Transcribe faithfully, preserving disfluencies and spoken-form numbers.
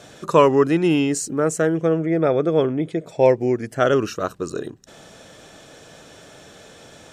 کاربردی نیست. من سعی می‌کنم روی مواد قانونی که کاربردی تره روش وقت بذاریم.